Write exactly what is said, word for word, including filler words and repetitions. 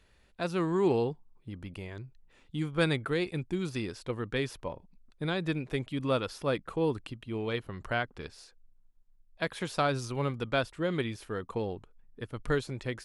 As a rule, he began, you've been a great enthusiast over baseball, and I didn't think you'd let a slight cold keep you away from practice. Exercise is one of the best remedies for a cold. If a person takes